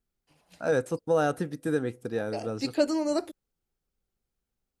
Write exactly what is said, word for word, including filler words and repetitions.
Evet, futbol hayatı bitti demektir yani Ya bir birazcık. kadın olarak